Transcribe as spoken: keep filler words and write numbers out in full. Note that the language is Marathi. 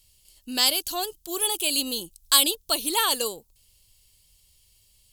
मॅरेथॉन पूर्ण केली मी आणि पहिला आलो.